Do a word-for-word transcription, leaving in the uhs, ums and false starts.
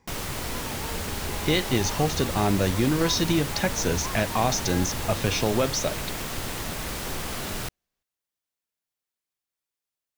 It is hosted on the University of Texas at Austin's official website.